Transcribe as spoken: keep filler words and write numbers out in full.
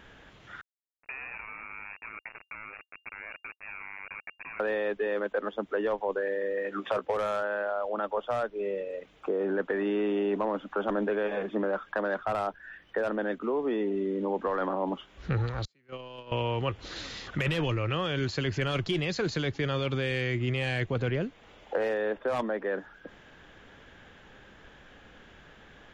De, de meternos en playoff o de luchar por alguna cosa que, que le pedí, vamos, expresamente que si me dej, que me dejara quedarme en el club y no hubo problema, vamos. Ha sido, bueno, benévolo, ¿no? El seleccionador. ¿Quién es el seleccionador de Guinea Ecuatorial? Eh, Esteban Becker.